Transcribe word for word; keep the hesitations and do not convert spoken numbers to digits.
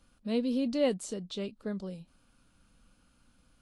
"Maybe he did," said Jake grimly.